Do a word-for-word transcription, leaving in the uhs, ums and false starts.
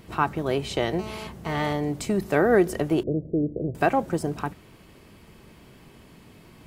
population, and two-thirds of the increase in federal prison population